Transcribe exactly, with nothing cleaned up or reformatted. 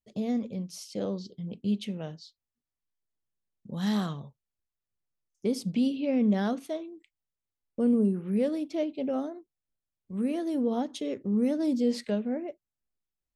and instills in each of us, wow, this be here now thing, when we really take it on, really watch it, really discover it,